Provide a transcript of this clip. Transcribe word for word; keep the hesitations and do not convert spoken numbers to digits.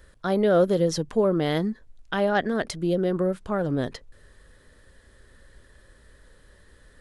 I know that as a poor man, I ought not to be a member of Parliament.